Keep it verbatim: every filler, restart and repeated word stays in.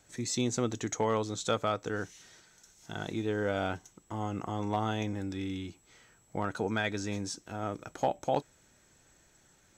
if you've seen some of the tutorials and stuff out there, uh, either uh, on online in the or in a couple magazines, uh, Paul, Paul